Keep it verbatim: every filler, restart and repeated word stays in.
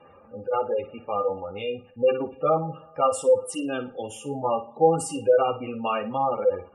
întreaga echipa a României. Ne luptăm ca să obținem o sumă considerabil mai mare